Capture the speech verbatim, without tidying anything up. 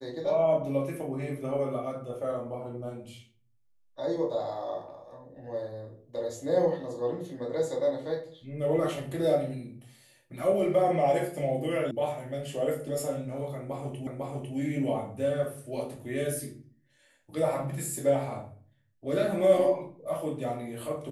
زي كده. اه، عبد اللطيف ابو هيف ده هو اللي عدى فعلا بحر المانش. ايوه ده، ودرسناه واحنا صغيرين في المدرسه، ده انا فاكر. انا بقول عشان كده يعني من من اول بقى ما عرفت موضوع البحر المانش، وعرفت مثلا ان هو كان بحر طويل، كان بحر طويل وعداه في وقت قياسي، وكده حبيت السباحه. وبدات ان انا اه. اخد يعني خط